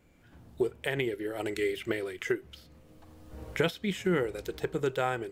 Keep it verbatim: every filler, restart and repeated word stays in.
with any of your unengaged melee troops. Just be sure that the tip of the diamond